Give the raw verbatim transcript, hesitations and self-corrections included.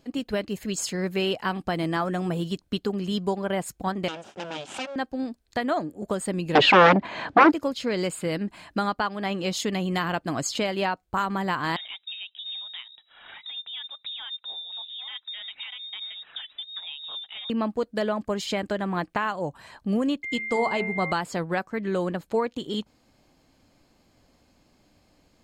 twenty twenty-three survey ang pananaw ng mahigit pitong libong respondents na may na pong tanong ukol sa migrasyon, multiculturalism, mga pangunahing issue na hinaharap ng Australia, pamahalaan. fifty-two percent ng mga tao, ngunit ito ay bumaba sa record low na forty-eight